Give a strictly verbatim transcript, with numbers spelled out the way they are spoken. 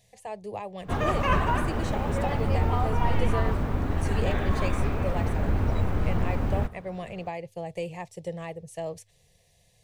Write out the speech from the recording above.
lifestyle do I want to live? And obviously we should all start with that because we deserve to be able to chase the lifestyle we want. And I don't ever want anybody to feel like they have to deny themselves